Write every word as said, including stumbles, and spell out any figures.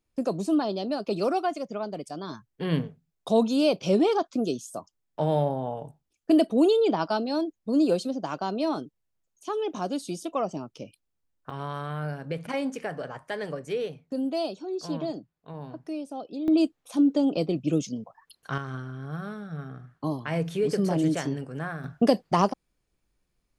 그러니까 무슨 말이냐면 여러 가지가 들어간다 그랬잖아. 음. 거기에 대회 같은 게 있어. 어. 근데 본인이 나가면 본인이 열심히 해서 나가면 상을 받을 수 있을 거라 생각해. 아, 메타인지가 낮다는 거지? 근데 현실은 어, 어. 학교에서 일, 이, 삼 등 애들 밀어주는 거야. 아, 어, 아예 기회조차 주지 않는구나. 그러니까 나가